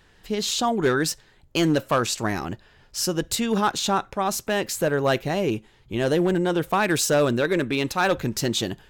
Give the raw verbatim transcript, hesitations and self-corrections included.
his shoulders in the first round. So the two hot shot prospects that are like, hey, you know, they win another fight or so and they're going to be in title contention.